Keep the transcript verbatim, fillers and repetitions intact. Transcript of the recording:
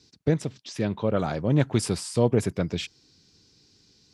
penso sia ancora live, ogni acquisto sopra i settantacinque